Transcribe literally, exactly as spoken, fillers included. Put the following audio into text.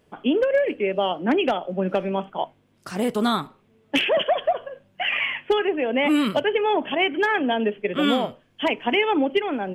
インド料理といえば何が思い浮かびますか？カレーとナンそうですよね、うん、私もカレーとナンなんですけれども、うん、はい、カレーはもちろんなん